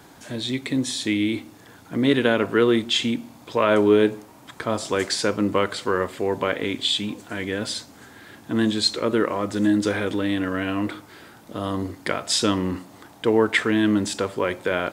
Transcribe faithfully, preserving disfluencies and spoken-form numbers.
As you can see, I made it out of really cheap plywood. It cost like seven bucks for a four by eight sheet, I guess. And then just other odds and ends I had laying around. Um, got some door trim and stuff like that.